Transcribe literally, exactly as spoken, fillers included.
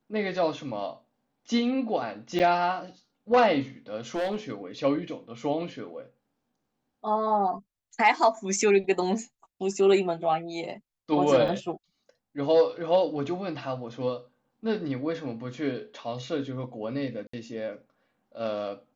那个叫什么经管加外语的双学位，小语种的双学位。哦，还好辅修了一个东西，辅修了一门专业。我只能对，说，然后然后我就问他，我说，那你为什么不去尝试就是国内的这些呃